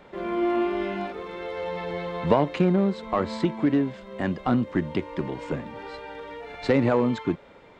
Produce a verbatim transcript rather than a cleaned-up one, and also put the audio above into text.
Volcanoes are secretive and unpredictable things. Saint Helens could